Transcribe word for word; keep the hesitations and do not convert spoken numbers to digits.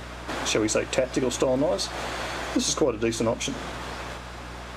shall we say, tactical style knives, this is quite a decent option.